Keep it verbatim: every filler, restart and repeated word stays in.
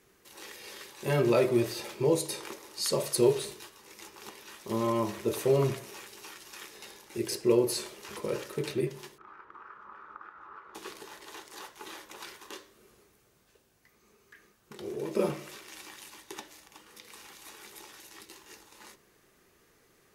And like with most soft soaps, uh, the foam explodes quite quickly. Water.